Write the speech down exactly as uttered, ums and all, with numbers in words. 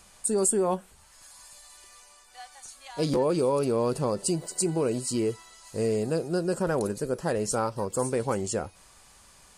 是哟是哟。哎、欸，有有有，哈，进进步了一阶。哎、欸，那那那看来我的这个泰雷莎哈装备换一下。